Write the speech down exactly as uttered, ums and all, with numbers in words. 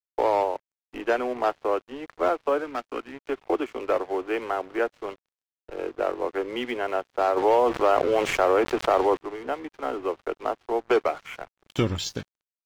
با دیدن اون مصادیق و سایر مصادیقی که خودشون در حوزه مأموریتشون در واقع میبینن از سرباز و اون شرایط سرباز رو میبینن، میتونن اضافه خدمت رو ببخشن. درسته.